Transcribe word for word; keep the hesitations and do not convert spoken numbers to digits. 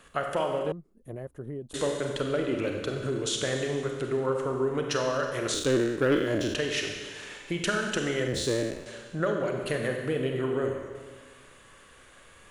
I followed him, and after he had spoken to Lady Linton, who was standing with the door of her room ajar in a state of great agitation, he turned to me and said, "No one can have been in your room."